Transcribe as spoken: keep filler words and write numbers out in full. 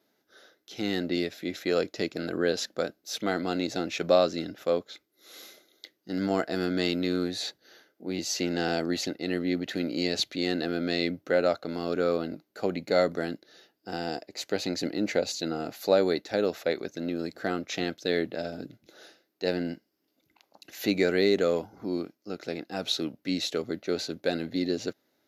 candy if you feel like taking the risk, but smart money's on Shahbazyan, folks. In more M M A news, we've seen a recent interview between E S P N M M A Brett Okamoto and Cody Garbrandt uh, expressing some interest in a flyweight title fight with the newly crowned champ there, uh, Devin Figueiredo, who looked like an absolute beast over Joseph Benavidez.